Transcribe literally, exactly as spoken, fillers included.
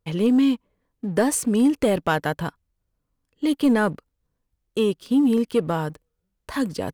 پہلے میں دس میل تیر پاتا تھا لیکن اب ایک ہی میل کے بعد تھک جاتا ہوں۔